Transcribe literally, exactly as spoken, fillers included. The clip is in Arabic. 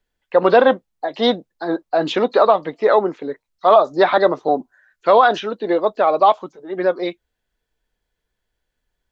كمدرب اكيد أن- انشيلوتي اضعف بكتير قوي من فليك، خلاص دي حاجه مفهومه. فهو انشيلوتي بيغطي على ضعفه التدريبي ده بايه؟